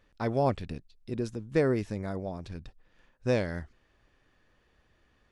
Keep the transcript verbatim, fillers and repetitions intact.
I wanted it. It is the very thing I wanted. There.